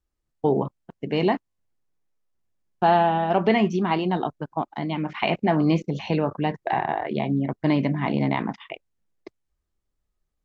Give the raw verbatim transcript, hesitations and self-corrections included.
قوه، خدت بالك؟ فربنا يديم علينا الاصدقاء نعمه في حياتنا، والناس الحلوه كلها تبقى يعني ربنا يديمها علينا نعمه في حياتنا.